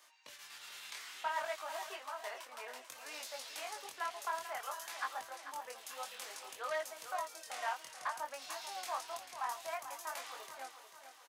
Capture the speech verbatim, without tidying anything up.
Para recoger firmas debes primero inscribirte y tienes un plazo para hacerlo hasta el próximo veintiocho de julio. Desde entonces tendrás hasta el veintiocho de agosto para hacer esta recolección.